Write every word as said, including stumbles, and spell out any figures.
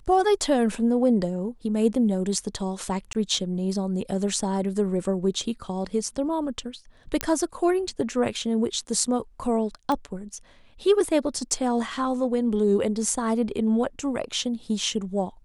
Before they turned from the window, he made them notice the tall factory chimneys on the other side of the river, which he called his thermometers, because according to the direction in which the smoke curled upwards, he was able to tell how the wind blew and decided in what direction he should walk.